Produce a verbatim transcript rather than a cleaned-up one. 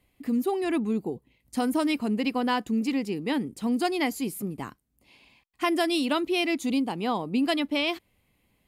금속류를 물고 전선을 건드리거나 둥지를 지으면 정전이 날 수 있습니다. 한전이 이런 피해를 줄인다며 민간협회에